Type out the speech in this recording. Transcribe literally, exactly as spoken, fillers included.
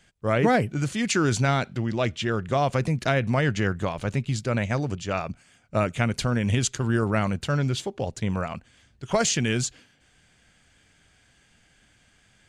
right? Right. The future is not, do we like Jared Goff? I think I admire Jared Goff. I think he's done a hell of a job uh, kind of turning his career around and turning this football team around. The question is,